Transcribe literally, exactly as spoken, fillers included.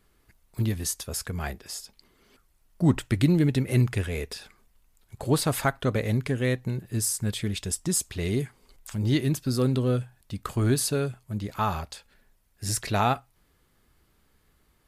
Und ihr wisst, was gemeint ist. Gut, beginnen wir mit dem Endgerät. Ein großer Faktor bei Endgeräten ist natürlich das Display und hier insbesondere die Größe und die Art. Es ist klar,